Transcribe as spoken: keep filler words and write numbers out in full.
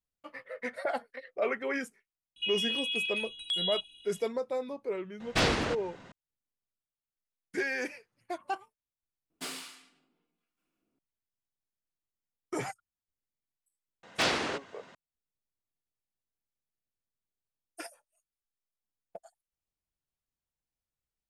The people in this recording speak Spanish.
A lo que voy es, los hijos te están, ma- te ma- te están matando, pero al mismo tiempo... Sí, sí, justo.